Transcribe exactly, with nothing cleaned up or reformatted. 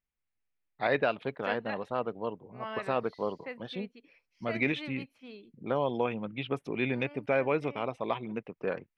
عادي على فكره، عادي، انا بساعدك برضو، انا بساعدك معلش برضو، شات جي بي ماشي. تي. ما شات تجيليش جي تي. بي تي. لا والله ما تجيش بس تقولي لي النت بتاعي بايظ وتعالى صلح لي النت بتاعي.